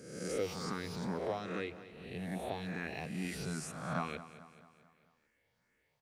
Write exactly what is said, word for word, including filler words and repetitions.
Finally, you can find that at Mises dot